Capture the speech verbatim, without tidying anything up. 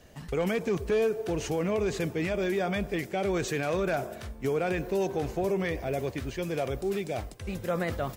¿Promete usted, por su honor, desempeñar debidamente el cargo de senadora y obrar en todo conforme a la Constitución de la República? Sí, prometo.